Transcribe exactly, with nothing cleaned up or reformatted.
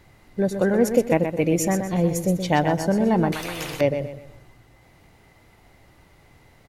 Los colores que caracterizan a esta hinchada son el amarillo y el verde.